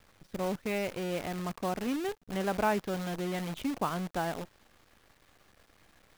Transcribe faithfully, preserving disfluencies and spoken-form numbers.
Stroke e Emma Corrin. Nella Brighton degli anni cinquanta